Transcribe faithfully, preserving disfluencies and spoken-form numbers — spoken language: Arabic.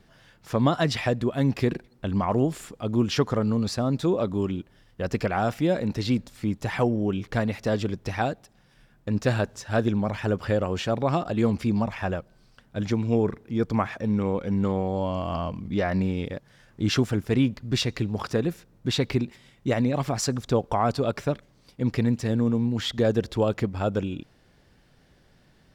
فما أجحد وأنكر المعروف، أقول شكرا نونو سانتو، أقول يعطيك العافية، أنت جيت في تحول كان يحتاجه الاتحاد، انتهت هذه المرحلة بخيرها وشرها، اليوم في مرحلة الجمهور يطمح إنه إنه يعني يشوف الفريق بشكل مختلف، بشكل يعني رفع سقف توقعاته أكثر. يمكن أنت نونو مش قادر تواكب هذا